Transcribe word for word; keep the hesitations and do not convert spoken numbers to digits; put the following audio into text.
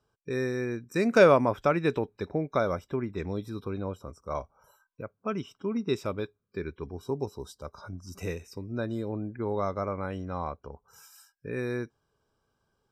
えー、前回はまあふたりで撮って、今回はひとりでもう一度撮り直したんですが、やっぱりひとりで喋ってるとボソボソした感じで、そんなに音量が上がらないなぁと。えー、